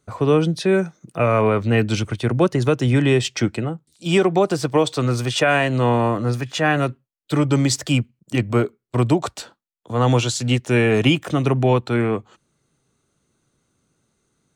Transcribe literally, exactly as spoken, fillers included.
художницею, але в неї дуже круті роботи, і звати Юлія Щукіна. Її роботи – це просто надзвичайно, надзвичайно трудомісткий, якби, продукт. Вона може сидіти рік над роботою.